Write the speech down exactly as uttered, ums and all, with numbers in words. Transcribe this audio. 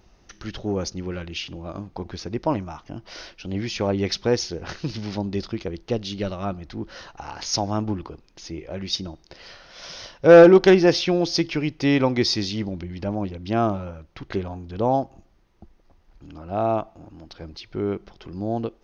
Plus trop à ce niveau-là les Chinois, hein. Quoique ça dépend les marques, hein. J'en ai vu sur AliExpress, ils vous vendent des trucs avec quatre gigas de RAM et tout à cent vingt boules, quoi. C'est hallucinant. Euh, localisation, sécurité, langue et saisie, bon, bah, évidemment il y a bien euh, toutes les langues dedans. Voilà, on va montrer un petit peu pour tout le monde.